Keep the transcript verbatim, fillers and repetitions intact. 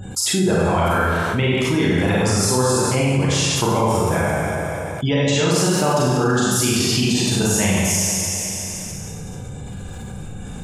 To them, however, made clear that it was a source of anguish for both of them. Yet Joseph felt an urgency to teach it to the saints.